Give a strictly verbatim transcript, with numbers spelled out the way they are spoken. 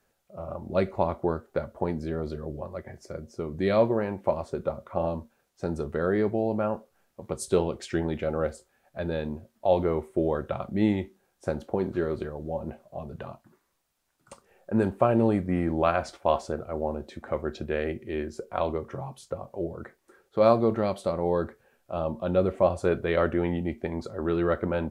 um, like clockwork, that zero point zero zero one, like I said. So the Algorand faucet dot com sends a variable amount, but still extremely generous. And then algo four dot me sends zero point zero zero one on the dot. And then finally, the last faucet I wanted to cover today is algo drops dot org. So algo drops dot org, um, another faucet, they are doing unique things. I really recommend